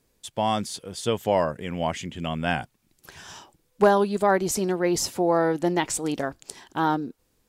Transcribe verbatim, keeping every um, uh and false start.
response so far in Washington on that? Well, you've already seen a race for the next leader. Um,